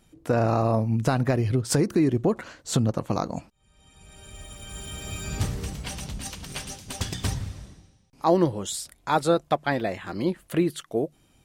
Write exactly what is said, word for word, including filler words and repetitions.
जानकारीहरू सहितको यो रिपोर्ट सुन्नतर्फ लागौँ। आउनुहोस् आज तपाईलाई हामी फ्रिजको